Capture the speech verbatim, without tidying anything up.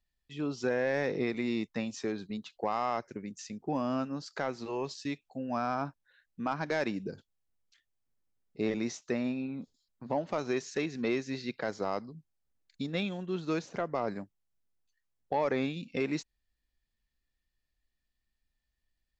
José, ele tem seus vinte e quatro, vinte e cinco anos, casou-se com a Margarida. Eles têm, vão fazer seis meses de casado e nenhum dos dois trabalham. Porém, eles